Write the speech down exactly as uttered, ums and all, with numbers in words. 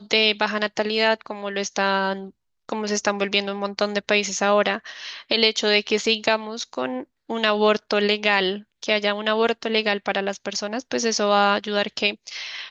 de baja natalidad, como lo están, como se están volviendo un montón de países ahora, el hecho de que sigamos con un aborto legal, que haya un aborto legal para las personas, pues eso va a ayudar que